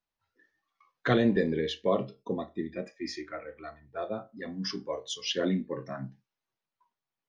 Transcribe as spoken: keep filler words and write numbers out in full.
Cal entendre esport com activitat física reglamentada i amb un suport social important.